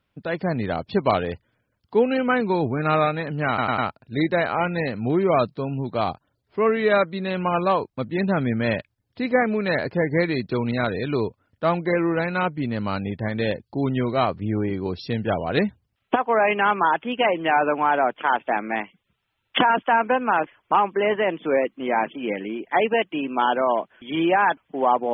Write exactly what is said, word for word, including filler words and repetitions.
တိုက်ခတ်နေတာဖြစ်ပါတယ်။ ကုန်းတွင်းပိုင်းကိုဝင်လာတာနဲ့အမျှလေတိုက်အားနဲ့မိုးရွာသွန်းမှုကဖလော်ရီဒါပြည်နယ်မှာလောက်မပြင်းထန်ပေမဲ့ထိခိုက်မှုနဲ့အခက်အခဲတွေကြုံနေရတယ်လို့တောင်ကယ်ရိုလိုင်းနားပြည်နယ်မှာနေထိုင်တဲ့ကိုညိုက ဗွီအိုအေ ကိုရှင်းပြပါတယ်။ ဆောက်ကာရိုလိုင်းနားမှာအထိခိုက်အများဆုံးကတော့ချာစတန်ပဲ။ချာစတန်ဘက်မှာ Mount Pleasant ဆိုတဲ့နေရာရှိရလေ။အဲ့ဘက်ဒီမှာတော့ရေကဟိုပါဗေ